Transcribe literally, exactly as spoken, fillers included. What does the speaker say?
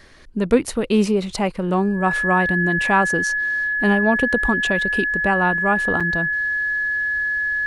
The boots were easier to take a long, rough ride in than trousers, and I wanted the poncho to keep the Ballard rifle under.